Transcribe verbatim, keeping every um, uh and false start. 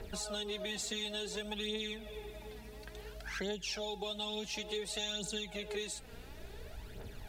на небеси и на земли, шедшего научите все языки крест.